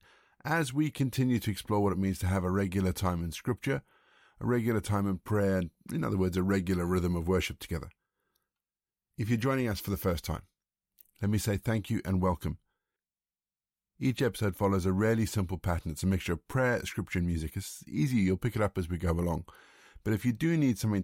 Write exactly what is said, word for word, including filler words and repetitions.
as we continue to explore what it means to have a regular time in Scripture, a regular time in prayer, in other words, a regular rhythm of worship together. If you're joining us for the first time, let me say thank you and welcome. Each episode follows a really simple pattern. It's a mixture of prayer, Scripture, and music. It's easy. You'll pick it up as we go along. But if you do need something